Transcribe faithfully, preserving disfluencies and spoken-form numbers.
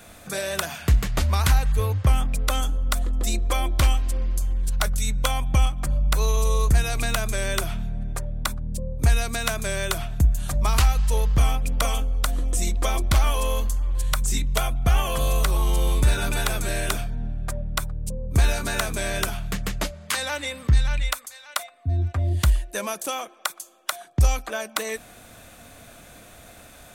Bella, my heart go bum bum, deep bum bum, a deep bum bum. Oh, mela mela mela, mela mela mela. My heart go bum bum, deep bum bum, oh, deep bum bum. Oh, mela mela mela, mela mela mela. Melanin, melanin, melanin. Them a talk, talk like they.